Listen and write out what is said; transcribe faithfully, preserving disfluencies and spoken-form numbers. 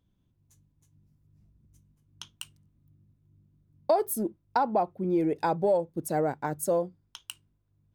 Otu agbakwunyere abụọ pụtara atọ.